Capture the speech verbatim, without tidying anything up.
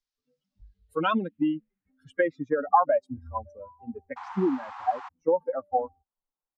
Voornamelijk die gespecialiseerde arbeidsmigranten in de textielnijverheid zorgden ervoor